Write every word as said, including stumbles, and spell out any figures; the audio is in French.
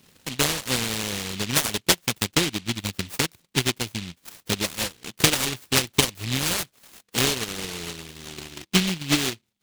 dans euh, les Noirs à l'époque sont traités au début du vingtième siècle aux États-Unis. C'est-à-dire euh, que la House Records Junior est euh, humilié